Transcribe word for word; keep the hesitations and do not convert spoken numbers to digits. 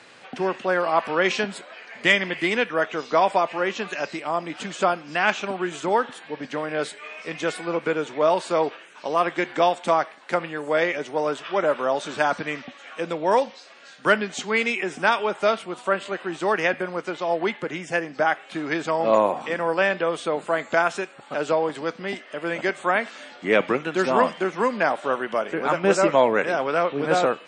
Tour Player Operations. Danny Medina, Director of Golf Operations at the Omni Tucson National Resorts, will be joining us in just a little bit as well. So a lot of good golf talk coming your way, as well as whatever else is happening in the world. Brendan Sweeney is not with us with French Lick Resort. He had been with us all week, but he's heading back to his home oh. in Orlando. So Frank Bassett, as always, with me. Everything good, Frank? Yeah, Brendan's there's gone. Room, there's room now for everybody. Without, I miss without, him already. Yeah, without, we without, miss our